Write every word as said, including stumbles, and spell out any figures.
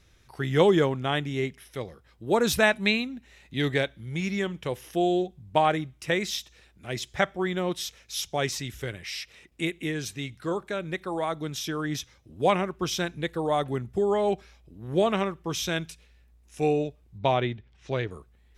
Criollo ninety-eight filler. What does that mean? You get medium to full-bodied taste, nice peppery notes, spicy finish. It is the Gurkha Nicaraguan series, one hundred percent Nicaraguan puro, one hundred percent full-bodied flavor.